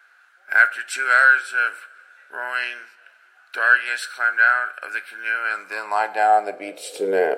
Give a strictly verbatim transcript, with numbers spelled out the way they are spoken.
After two hours of rowing, Darius climbed out of the canoe and then lied down on the beach to nap.